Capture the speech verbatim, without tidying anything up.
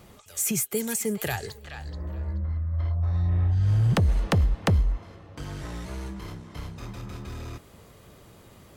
Sistema Central.